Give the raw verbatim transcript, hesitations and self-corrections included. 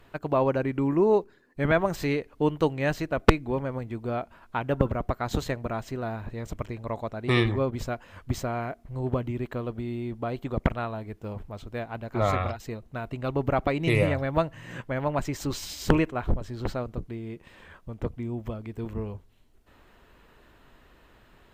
ke bawah dari dulu. Ya memang sih untungnya sih, tapi gue memang juga ada beberapa kasus yang berhasil lah, yang seperti ngerokok tadi. Hmm. Jadi gue bisa bisa ngubah diri ke lebih baik juga pernah lah gitu. Maksudnya ada kasus nah. yang berhasil. Nah tinggal beberapa ini iya. nih yang memang memang masih sus- sulit lah, masih susah untuk di untuk diubah gitu bro.